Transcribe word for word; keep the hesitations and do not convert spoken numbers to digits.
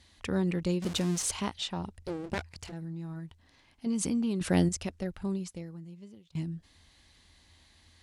They're under David Jones's hat shop in the Buck Tavern Yard, and his Indian friends kept their ponies there when they visited him.